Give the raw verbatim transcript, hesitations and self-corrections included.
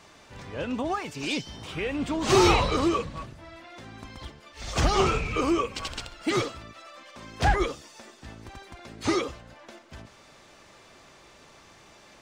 人不为己，天诛地灭。